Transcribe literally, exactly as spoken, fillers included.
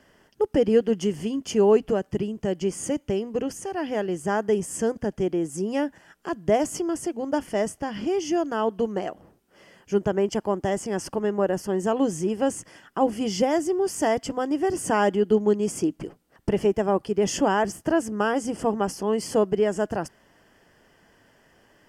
No período de vinte e oito a trinta de setembro, será realizada em Santa Terezinha a décima segunda Festa Regional do Mel. Juntamente acontecem as comemorações alusivas ao vigésimo sétimo aniversário do município. A prefeita Valquíria Schwartz traz mais informações sobre as atrações.